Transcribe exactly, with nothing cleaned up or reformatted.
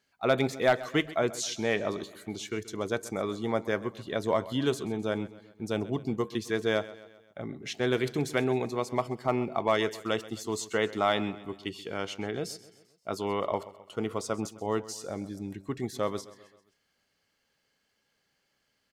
Allerdings eher quick als schnell. Also ich finde es schwierig zu übersetzen. Also jemand, der wirklich eher so agil ist und in seinen, in seinen Routen wirklich sehr, sehr ähm, schnelle Richtungswendungen und sowas machen kann, aber jetzt vielleicht nicht so straight line wirklich äh, schnell ist. Also auf vierundzwanzig sieben Sports, ähm, diesen Recruiting-Service,